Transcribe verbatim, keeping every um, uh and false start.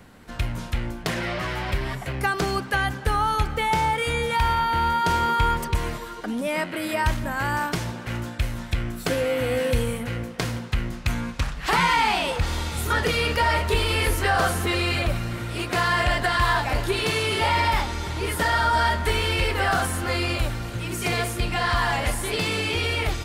Кому-то долг перелет, а мне приятно. Эй, hey! Смотри, какие звезды и города какие, и золотые весны, и все снега России.